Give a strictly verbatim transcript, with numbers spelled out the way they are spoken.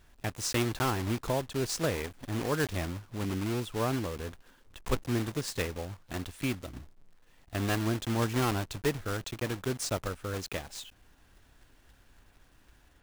At the same time he called to a slave, and ordered him, when the mules were unloaded, to put them into the stable, and to feed them, and then went to Morgiana to bid her to get a good supper for his guest.